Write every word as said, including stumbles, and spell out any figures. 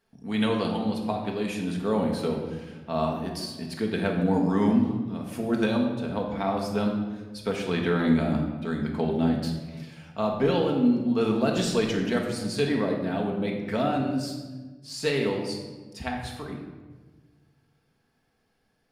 We know the homeless population is growing, so uh, it's, it's good to have more room uh, for them, to help house them, especially during, uh, during the cold nights. A bill in the legislature in Jefferson City right now would make guns sales tax-free.